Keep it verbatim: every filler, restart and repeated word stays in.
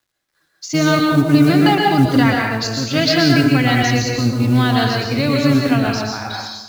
Si en el compliment del contracte es sorgeixen diferències continuades i greus entre les parts,